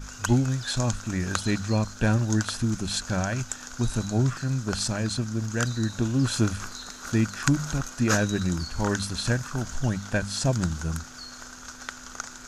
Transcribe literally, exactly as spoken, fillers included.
booming softly as they dropped downwards through the sky, with a motion the size of them rendered delusive. They trooped up the avenue towards the central point that summoned them.